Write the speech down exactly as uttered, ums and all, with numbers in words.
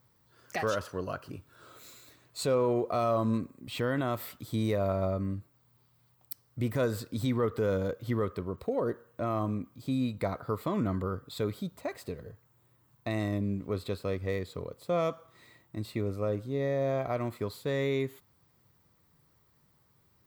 Gotcha. For us, we're lucky. So, um, sure enough, he um, because he wrote the he wrote the report. Um, he got her phone number, so he texted her and was just like, "Hey, so what's up?" And she was like, "Yeah, I don't feel safe."